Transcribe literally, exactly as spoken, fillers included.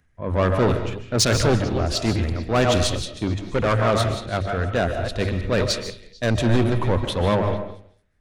of our village, as I told you last evening, obliges us to quit our houses after a death has taken place, and to leave the corpse alone.